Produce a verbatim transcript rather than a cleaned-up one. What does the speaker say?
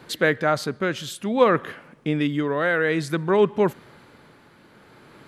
expect asset purchase to work in the euro area is the broad portfolio